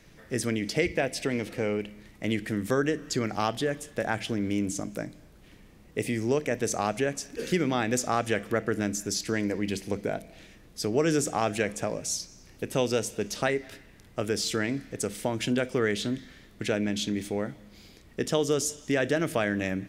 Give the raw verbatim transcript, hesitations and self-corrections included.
is when you take that string of code and you convert it to an object that actually means something. If you look at this object, keep in mind this object represents the string that we just looked at. So what does this object tell us? It tells us the type of this string. It's a function declaration, which I mentioned before. It tells us the identifier name